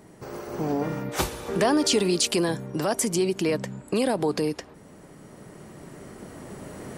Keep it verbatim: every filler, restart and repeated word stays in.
О. Дана Червичкина, двадцать девять лет, не работает.